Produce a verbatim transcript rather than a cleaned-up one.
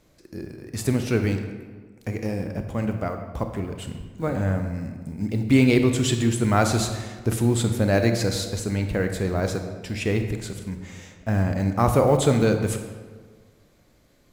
uh, is demonstrating a, a point about populism, right. um, in being able to seduce the masses, the fools and fanatics, as, as the main character Eliza Touché thinks of them. Uh, and Arthur Orton, the, the